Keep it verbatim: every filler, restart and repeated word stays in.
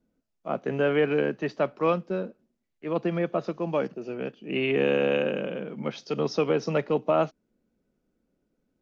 Ah, tem de haver, tem de estar pronta e volta e meia passa o comboio, estás a ver? E, uh, mas se tu não soubesse onde é que ele passa,